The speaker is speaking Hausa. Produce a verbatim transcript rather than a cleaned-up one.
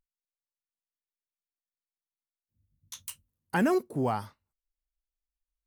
A nan kuwa